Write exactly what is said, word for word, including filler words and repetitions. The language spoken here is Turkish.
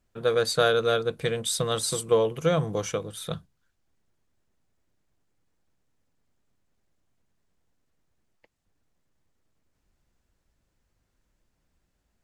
de vesairelerde pirinç sınırsız dolduruyor mu boşalırsa?